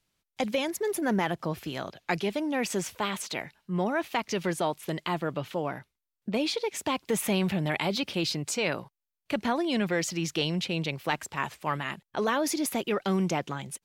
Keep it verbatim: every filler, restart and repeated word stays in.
Advancements in the medical field are giving nurses faster, more effective results than ever before. They should expect the same from their education, too. Capella University's game-changing FlexPath format allows you to set your own deadlines